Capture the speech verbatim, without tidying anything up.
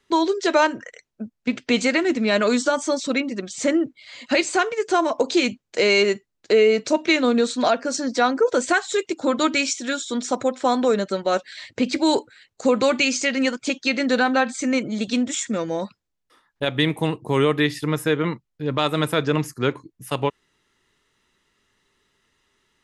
olunca ben bir beceremedim yani. O yüzden sana sorayım dedim. Sen, hayır sen bir de tamam okey, e, e, top lane oynuyorsun, arkadaşın jungle da sen sürekli koridor değiştiriyorsun. Support falan da oynadığın var. Peki bu koridor değiştirdiğin ya da tek girdiğin dönemlerde senin ligin düşmüyor mu? Ya benim kon- koridor değiştirme sebebim, ya bazen mesela canım sıkılıyor. Support